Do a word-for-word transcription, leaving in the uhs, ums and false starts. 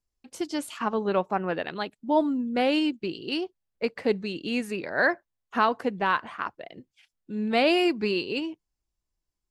to just have a little fun with it. I'm like, well, maybe it could be easier. How could that happen? Maybe